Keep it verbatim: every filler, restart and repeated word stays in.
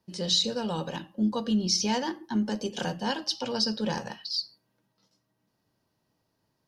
La realització de l'obra, un cop iniciada, han patit retards per les aturades.